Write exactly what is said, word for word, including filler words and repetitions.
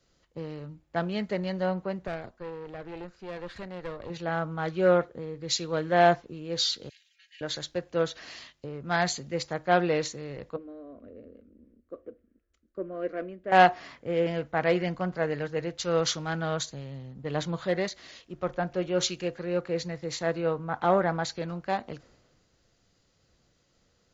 Eh, también teniendo en cuenta que la violencia de género es la mayor eh, desigualdad y es eh, los aspectos eh, más destacables eh, como, eh, como herramienta eh, para ir en contra de los derechos humanos eh, de las mujeres, y por tanto yo sí que creo que es necesario ahora más que nunca el